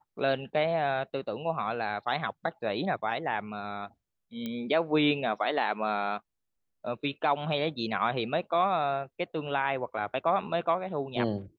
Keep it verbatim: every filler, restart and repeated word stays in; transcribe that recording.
lên cái ờ, tư tưởng của họ là phải học bác sĩ, là phải làm ờ, ừm, giáo viên, là phải làm ờ, ờ, phi công hay cái gì nọ thì mới có ờ, cái tương lai, hoặc là phải có mới có cái thu nhập. Ừ.